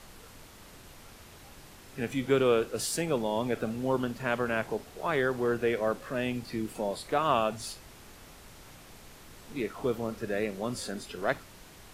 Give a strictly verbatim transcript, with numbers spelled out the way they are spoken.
And if you go to a, a sing-along at the Mormon Tabernacle Choir where they are praying to false gods, the equivalent today in one sense direct